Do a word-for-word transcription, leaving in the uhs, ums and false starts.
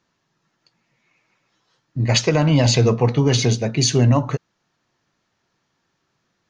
Gaztelaniaz edo portugesez dakizuenok